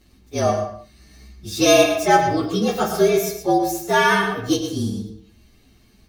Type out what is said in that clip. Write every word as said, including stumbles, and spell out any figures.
Jo. Že třeba v Burkině Faso je spousta dětí,